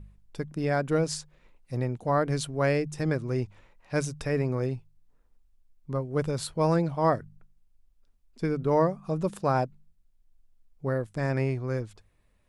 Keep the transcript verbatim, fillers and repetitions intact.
took the address, and inquired his way timidly, hesitatingly, but with a swelling heart, to the door of the flat where Fanny lived.